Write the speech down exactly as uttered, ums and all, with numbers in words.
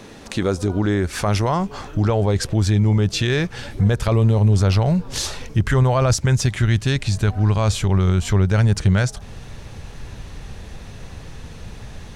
qui va se dérouler fin juin, où là on va exposer nos métiers, mettre à l'honneur nos agents. Et puis on aura la semaine sécurité qui se déroulera sur le, sur le dernier trimestre.